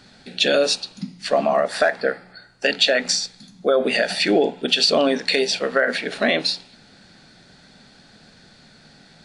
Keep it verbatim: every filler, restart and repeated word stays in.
just from our effector that checks where we have fuel, which is only the case for very few frames.